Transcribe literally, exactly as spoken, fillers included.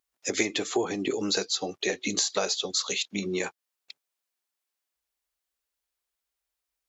erwähnte vorhin die Umsetzung der Dienstleistungsrichtlinie.